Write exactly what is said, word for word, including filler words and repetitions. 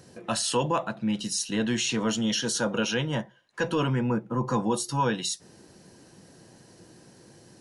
особо отметить следующие важнейшие соображения, которыми мы руководствовались.